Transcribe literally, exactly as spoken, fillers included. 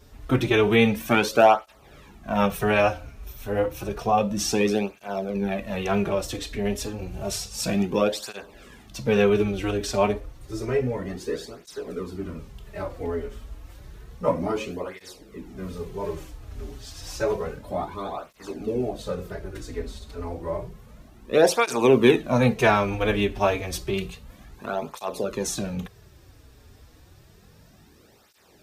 good to get a win first up uh, for our for for the club this season, um, and our, our young guys to experience it, and us senior blokes to to be there with them was really exciting. Does it mean more against Essendon? Certainly there was a bit of an outpouring of, not emotion, but I guess it, there was a lot of, it was celebrated quite hard. Is it more so the fact that it's against an old rival? Yeah, I suppose a little bit. I think um, whenever you play against big um, clubs like Essendon,